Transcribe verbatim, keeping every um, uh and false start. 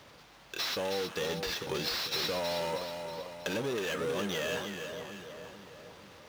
Saul did was Saul eliminated everyone, yeah.